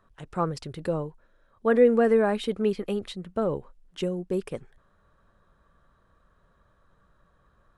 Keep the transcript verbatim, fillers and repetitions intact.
I promised him to go, wondering whether I should meet an ancient beau, Joe Bacon.